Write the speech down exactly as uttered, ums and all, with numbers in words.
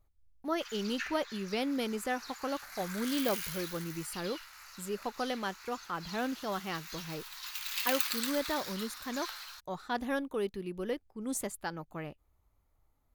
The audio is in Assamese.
মই এনেকুৱা ইভেণ্ট মেনেজাৰসকলক সমূলি লগ ধৰিব নিবিচাৰোঁ যিসকলে মাত্ৰ সাধাৰণ সেৱাহে আগবঢ়ায় আৰু কোনো এটা অনুষ্ঠানক অসাধাৰণ কৰি তুলিবলৈ কোনো চেষ্টা নকৰে।